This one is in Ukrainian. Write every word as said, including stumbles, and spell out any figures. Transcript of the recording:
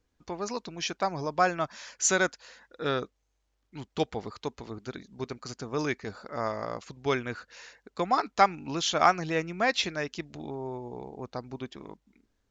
повезло, тому що там глобально серед е, ну, топових, топових, будемо казати, великих е, футбольних команд, там лише Англія, Німеччина, які о, там будуть